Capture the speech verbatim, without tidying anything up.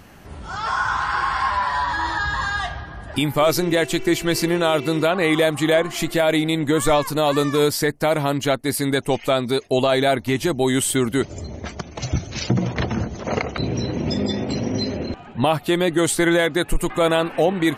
İnfazın gerçekleşmesinin ardından eylemciler Şikari'nin gözaltına alındığı Settarhan Caddesi'nde toplandı. Olaylar gece boyu sürdü. Mahkeme gösterilerde tutuklanan on bir